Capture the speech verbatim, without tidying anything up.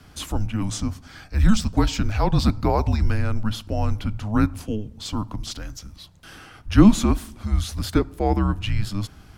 from Joseph. And here's the question: how does a godly man respond to dreadful circumstances? Joseph, who's the stepfather of Jesus,